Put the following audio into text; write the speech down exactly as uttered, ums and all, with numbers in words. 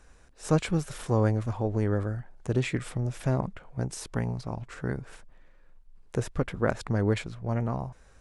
Such was the flowing of the holy river that issued from the fount whence springs all truth. This put to rest my wishes one and all.